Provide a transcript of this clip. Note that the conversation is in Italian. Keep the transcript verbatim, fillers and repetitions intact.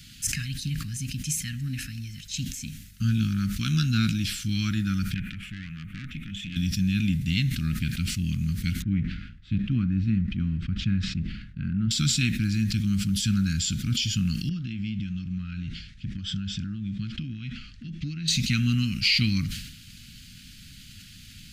scarichi le cose che ti servono e fai gli esercizi. Allora, puoi mandarli fuori dalla piattaforma, però ti consiglio di tenerli dentro la piattaforma, per cui se tu ad esempio facessi, eh, non so se hai presente come funziona adesso, però ci sono o dei video normali che possono essere lunghi quanto vuoi, oppure si chiamano short.